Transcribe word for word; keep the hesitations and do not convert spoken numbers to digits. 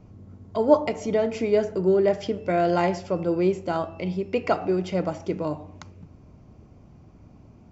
a work accident three years ago left him paralysed from the waist down and he picked up wheelchair basketball